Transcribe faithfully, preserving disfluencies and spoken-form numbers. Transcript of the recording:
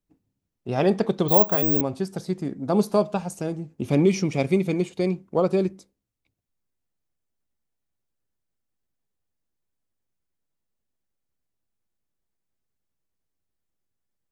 يعني انت كنت متوقع ان مانشستر سيتي ده مستوى بتاعها السنه دي يفنشوا مش عارفين يفنشوا تاني ولا تالت؟